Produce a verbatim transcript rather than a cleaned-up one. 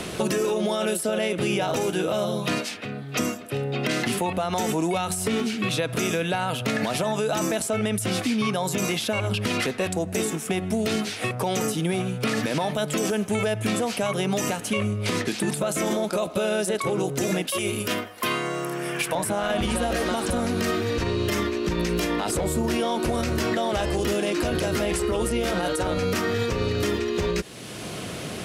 Au deux au moins le soleil brilla au dehors. Il faut pas m'en vouloir si j'ai pris le large. Moi j'en veux à personne même si je finis dans une décharge. J'étais trop essoufflé pour continuer. Même en peinture je ne pouvais plus encadrer mon quartier. De toute façon mon corps pesait trop lourd pour mes pieds. Je pense à Elisabeth Martin, à son sourire en coin dans la cour de l'école qui avait explosé un matin.